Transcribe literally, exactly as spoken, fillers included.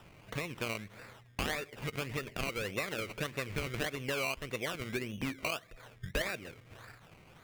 come from our, from him, our runners come from him having no offensive linemen getting beat up badly.